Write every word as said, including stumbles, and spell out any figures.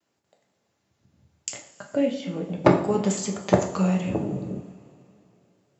какая сегодня погода в сыктывкаре